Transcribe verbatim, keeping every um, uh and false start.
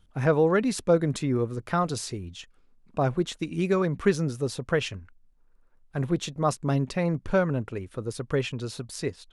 I have already spoken to you of the counter-siege, by which the ego imprisons the suppression, and which it must maintain permanently for the suppression to subsist.